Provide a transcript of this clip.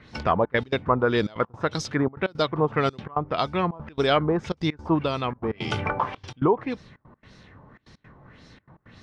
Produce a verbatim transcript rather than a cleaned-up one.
තම කැබිනට් මණ්ඩලය නැවත සකස් කිරීමට දකුණු ඔස්ට්‍රේලියානු ප්‍රාන්ත අග්‍රාමාත්‍යවරයා මේ සතියේ සූදානම් වේ. ලෝකයේ